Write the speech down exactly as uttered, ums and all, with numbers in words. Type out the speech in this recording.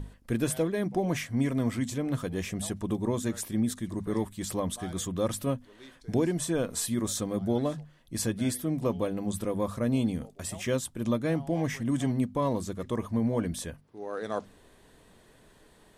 Предоставляем помощь мирным жителям, находящимся под угрозой экстремистской группировки «Исламское государство», боремся с вирусом Эбола и содействуем глобальному здравоохранению. А сейчас предлагаем помощь людям Непала, за которых мы молимся.